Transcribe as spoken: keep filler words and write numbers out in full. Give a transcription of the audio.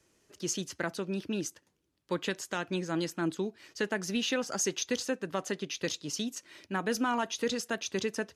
tisíc pracovních míst. Počet státních zaměstnanců se tak zvýšil z asi čtyři sta dvacet čtyři tisíc na bezmála čtyři sta čtyřicet